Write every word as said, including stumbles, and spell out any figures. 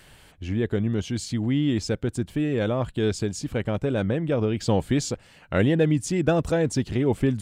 Julie a connu M. Sioui et sa petite-fille alors que celle-ci fréquentait la même garderie que son fils. Un lien d'amitié et d'entraide s'est créé au fil du